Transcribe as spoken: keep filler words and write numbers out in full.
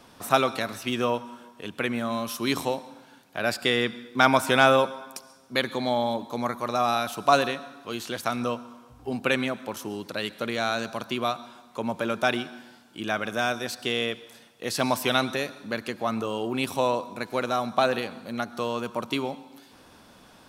Gonzalo, que ha recibido el premio su hijo. La verdad es que me ha emocionado ver cómo, cómo recordaba a su padre. Hoy se le está dando un premio por su trayectoria deportiva como pelotari y la verdad es que es emocionante ver que cuando un hijo recuerda a un padre en un acto deportivo,